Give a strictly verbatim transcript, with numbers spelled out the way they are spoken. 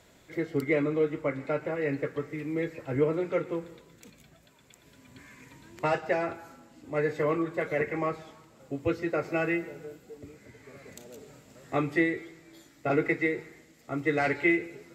स्वर्गीय आनंदरावजी पंडितात्या यांच्या प्रतिमेस अभिवादन करतो। आजच्या माझ्या सेवानिवृत्तीच्या कार्यक्रमास उपस्थित असणारे आमचे तालुक्याचे आमचे लाडके